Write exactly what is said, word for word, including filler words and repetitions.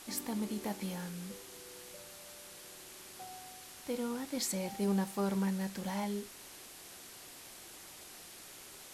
esta meditación, pero ha de ser de una forma natural,